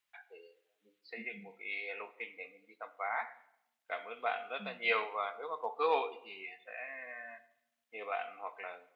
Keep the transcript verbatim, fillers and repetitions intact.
để mình xây dựng một cái lộ trình để mình đi khám phá. Cảm ơn bạn rất là nhiều, và nếu mà có cơ hội thì sẽ nhờ bạn hoặc là